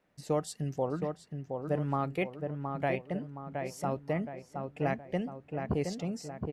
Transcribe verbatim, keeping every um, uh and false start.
resorts involved were Margate, Brighton, Southend, Clacton, Hastings,